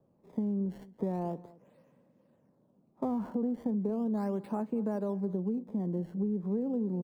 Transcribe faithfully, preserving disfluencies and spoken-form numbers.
things that oh, Lisa and Bill and I were talking about over the weekend is we've really